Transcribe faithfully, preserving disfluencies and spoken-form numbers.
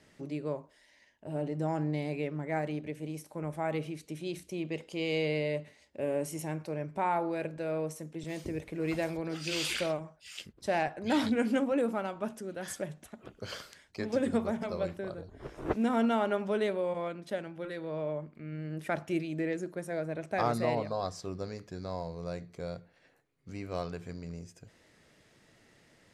Dico, eh, le donne che magari preferiscono fare cinquanta cinquanta perché eh, si sentono empowered o semplicemente perché lo ritengono giusto. Cioè, no, non, non volevo fare una battuta, aspetta. Che Non tipo di volevo fare una battuta vuoi battuta. fare? No, no, non volevo, cioè, non volevo mm, farti ridere su questa cosa, in realtà ero Ah no, seria. no, assolutamente no, like, eh, viva le femministe.